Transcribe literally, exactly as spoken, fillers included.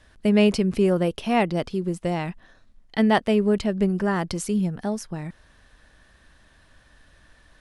They made him feel they cared that he was there, and that they would have been glad to see him elsewhere.